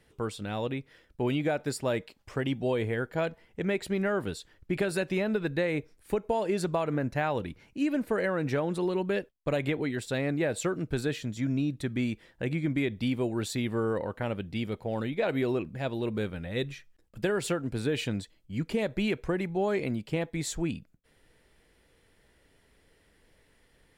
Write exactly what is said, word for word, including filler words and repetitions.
personality. But when you got this like pretty boy haircut, it makes me nervous because at the end of the day, football is about a mentality, even for Aaron Jones a little bit. But I get what you're saying. Yeah, certain positions you need to be like, you can be a diva receiver or kind of a diva corner. You got to be a little, have a little bit of an edge. But there are certain positions you can't be a pretty boy and you can't be sweet.